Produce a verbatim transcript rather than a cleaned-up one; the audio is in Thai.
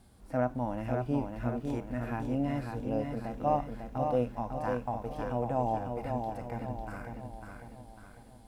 สำหรับหมอนะครับที่ทำผิดนะคะง่ายๆสุดเลยแต่ก็เอาตัวเองออกจากออกไปที่ outdoor ไปทำกิจกรรมต่างๆ